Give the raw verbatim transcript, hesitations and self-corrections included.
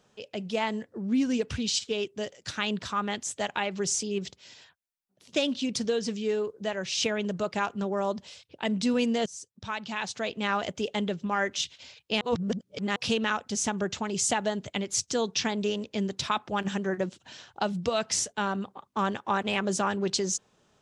again, really appreciate the kind comments that I've received. Thank you to those of you that are sharing the book out in the world. I'm doing this podcast right now at the end of March, and it came out December twenty-seventh, and it's still trending in the top one hundred of, of books um, on, on Amazon, which is